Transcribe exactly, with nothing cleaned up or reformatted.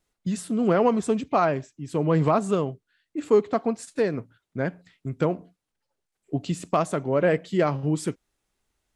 isso não é uma missão de paz, isso é uma invasão. E foi o que está acontecendo, né? Então, o que se passa agora é que a Rússia